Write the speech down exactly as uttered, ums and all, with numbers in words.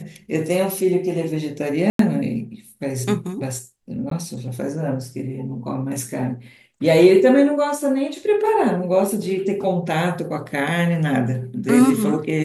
Eu tenho um filho que ele é vegetariano e faz, Uhum. bas- nossa, já faz anos que ele não come mais carne. E aí ele também não gosta nem de preparar, não gosta de ter contato com a carne, nada. Ele falou Uhum. que